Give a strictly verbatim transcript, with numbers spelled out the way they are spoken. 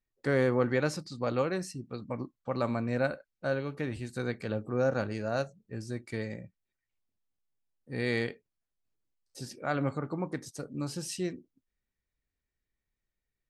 que volvieras a tus valores y pues por, por la manera, algo que dijiste de que la cruda realidad es de que eh, si- a lo mejor como que te está, no sé si